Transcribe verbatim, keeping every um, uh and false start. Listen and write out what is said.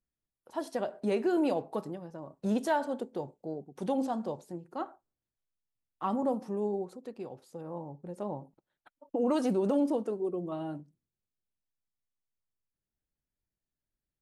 사실 제가 예금이 없거든요. 그래서 이자 소득도 없고 뭐 부동산도 없으니까 아무런 불로소득이 없어요. 그래서 오로지 노동소득으로만